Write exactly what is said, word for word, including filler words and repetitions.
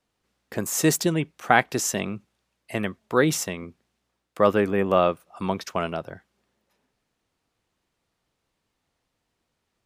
consistently practicing and embracing brotherly love amongst one another.